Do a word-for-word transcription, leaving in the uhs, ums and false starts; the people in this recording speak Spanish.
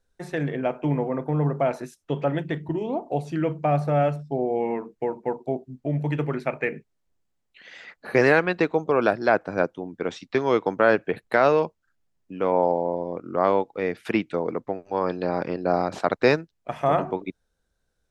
es el, el atún? O bueno, ¿cómo lo preparas? ¿Es totalmente crudo o si lo pasas por, por, por, por- un poquito por el sartén? Generalmente compro las latas de atún, pero si tengo que comprar el pescado, lo, lo hago eh, frito, lo pongo en la, en la sartén con un Ajá. poquito.